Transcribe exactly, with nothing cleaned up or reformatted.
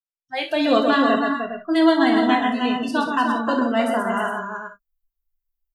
ไร้ประโยชน์มากแบบเขาเรียกว่าไงนะงานอดิเรกที่ชอบทำมันก็ดูไร้สาระ